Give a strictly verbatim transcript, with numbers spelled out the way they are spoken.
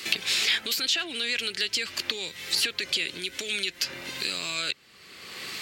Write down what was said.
Но сначала, наверное, для тех, кто все-таки не помнит